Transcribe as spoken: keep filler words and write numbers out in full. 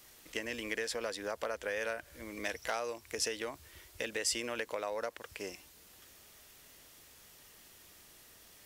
tiene el ingreso a la ciudad para traer a un mercado, qué sé yo, el vecino le colabora porque